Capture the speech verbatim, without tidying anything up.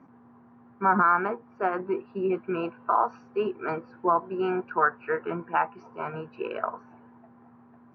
Muhammad said that he had made false statements while being tortured in Pakistani jails.